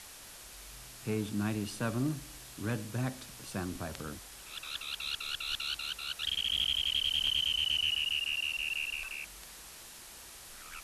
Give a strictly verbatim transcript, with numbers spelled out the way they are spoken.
Page ninety-seven, red-backed sandpiper.